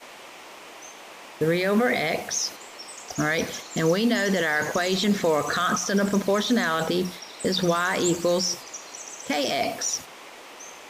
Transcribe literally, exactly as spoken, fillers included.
three over x. All right, and we know that our equation for a constant of proportionality is y equals kx.